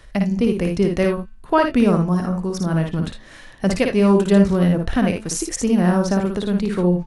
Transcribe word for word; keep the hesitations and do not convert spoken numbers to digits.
And indeed they did. They were quite beyond my uncle's management, and kept the old gentleman in a panic for sixteen hours out of the twenty-four.